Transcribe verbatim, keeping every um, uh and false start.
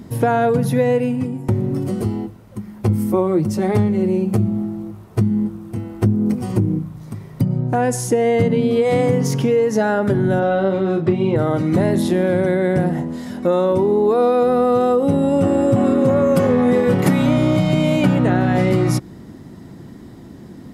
If I was ready for eternity, I said yes, 'cause I'm in love beyond measure. Oh, oh, oh, your green eyes.